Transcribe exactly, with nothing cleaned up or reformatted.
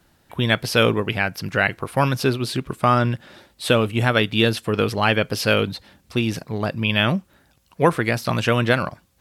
Queen episode where we had some drag performances was super fun. So if you have ideas for those live episodes, please let me know, or for guests on the show in general.